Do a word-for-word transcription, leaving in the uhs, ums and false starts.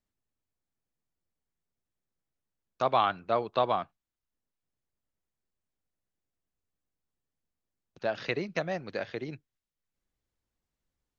طبعا ده وطبعا. متاخرين كمان، متاخرين.